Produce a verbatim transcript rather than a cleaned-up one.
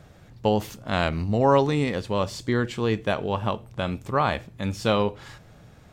both uh, morally as well as spiritually, that will help them thrive. And so